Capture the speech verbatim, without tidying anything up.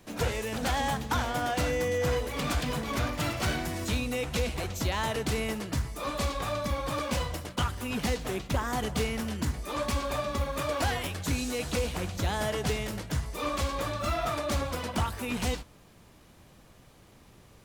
फिर न आए। जीने के है चार दिन, बाकी है बेकार दिन। जीने के है चार दिन, बाकी है